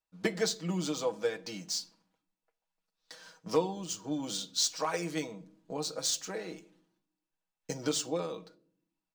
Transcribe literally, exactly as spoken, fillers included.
biggest losers of their deeds. Those whose striving was astray in this world.